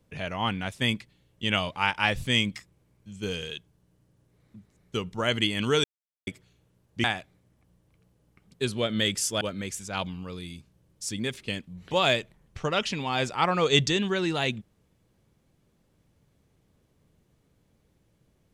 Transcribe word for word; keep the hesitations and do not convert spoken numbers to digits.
head on. And I think, you know, I, I think the the brevity and really like that is what makes like what makes this album really significant. But production wise, I don't know, it didn't really like